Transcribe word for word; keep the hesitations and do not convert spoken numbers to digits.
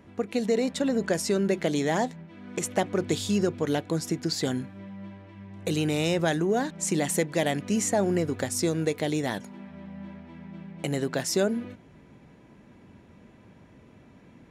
porque el derecho a la educación de calidad está protegido por la Constitución. El I N E evalúa si la S E P garantiza una educación de calidad. En educación,